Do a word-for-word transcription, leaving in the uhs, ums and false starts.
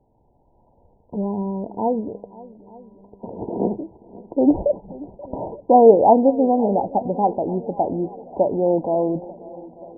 Wow, I... Sorry, I'm just remembering that fact, the fact that you said that you got your gold